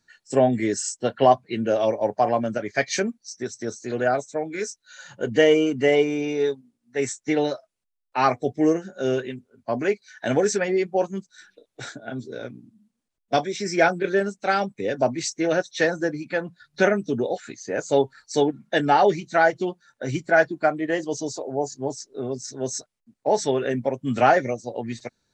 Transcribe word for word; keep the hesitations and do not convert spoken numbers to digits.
strongest club in the or, or parliamentary faction. Still, still, still, they are strongest. They, they, they still are popular uh, in public. And what is maybe important, um, um, Babiš is younger than Trump. Yeah, Babiš still has chance that he can turn to the office. Yeah, so so and now he tried to uh, he tried to candidate was also was was was was also an important driver of his